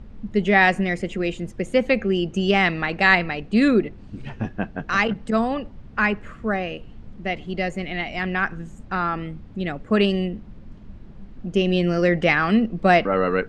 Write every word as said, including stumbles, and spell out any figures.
the Jazz and their situation specifically, D M, my guy, my dude. I don't, I pray that he doesn't, and I, I'm not, um, you know, putting Damian Lillard down, but right, right, right.